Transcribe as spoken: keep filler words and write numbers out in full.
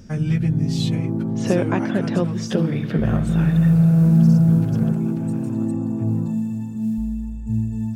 I live in this shape. So, so I, can't I can't tell the story from outside it.